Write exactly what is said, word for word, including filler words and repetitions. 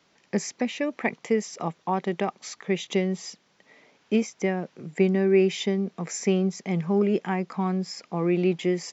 A special practice of Orthodox Christians is their veneration of saints and holy icons or religious